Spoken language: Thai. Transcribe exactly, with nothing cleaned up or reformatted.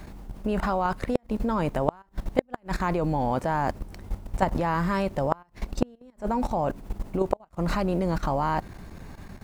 มีภาวะเครียดนิดหน่อยแต่ว่าไม่เป็นไรนะคะเดี๋ยวหมอจะจัดยาให้แต่ว่าทีนี้เนี่ยจะต้องขอรู้ประวัติคนไข้นิดนึงอะค่ะว่า